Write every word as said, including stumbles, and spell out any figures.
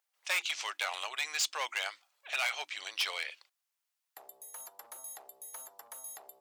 Thank you for downloading this program, and I hope you enjoy it.